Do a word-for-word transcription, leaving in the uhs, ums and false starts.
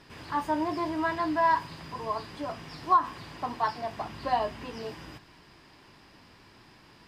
Asalnya dari mana, Mbak? Purworejo. Wah, tempatnya Pak Babi nih.